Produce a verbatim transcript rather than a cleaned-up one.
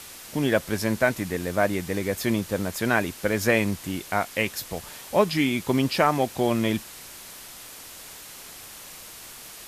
alcuni rappresentanti delle varie delegazioni internazionali presenti a Expo. Oggi cominciamo con il